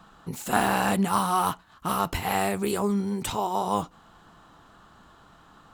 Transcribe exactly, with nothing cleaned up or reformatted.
Inferna aperiuntur.